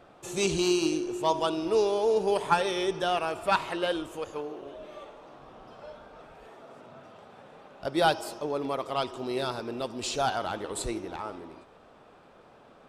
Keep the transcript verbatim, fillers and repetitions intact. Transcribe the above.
فيه فظنوه حيدر فحل الفحول. أبيات أول مرة أقرأ لكم إياها من نظم الشاعر علي عسيلي العاملي.